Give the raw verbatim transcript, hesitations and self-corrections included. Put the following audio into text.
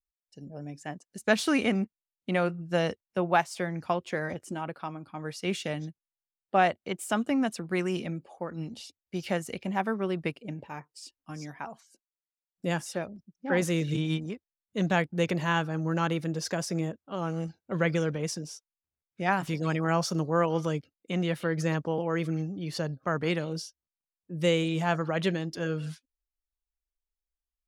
didn't really make sense, especially in, you know, the, the Western culture. It's not a common conversation, but it's something that's really important because it can have a really big impact on your health. Yeah. So yeah. Crazy the impact they can have. And we're not even discussing it on a regular basis. Yeah. If you go anywhere else in the world, like India, for example, or even you said Barbados, they have a regiment of